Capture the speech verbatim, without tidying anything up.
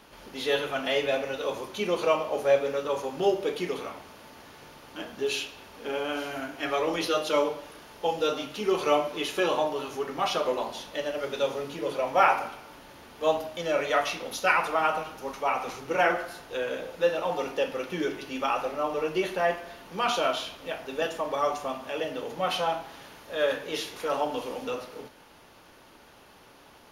Die zeggen van nee, we hebben het over kilogram of we hebben het over mol per kilogram. Dus, uh, en waarom is dat zo? Omdat die kilogram is veel handiger voor de massabalans. En dan heb ik het over een kilogram water. Want in een reactie ontstaat water, wordt water verbruikt. Uh, met een andere temperatuur is die water een andere dichtheid. Massa's, ja, de wet van behoud van ellende of massa, uh, is veel handiger om dat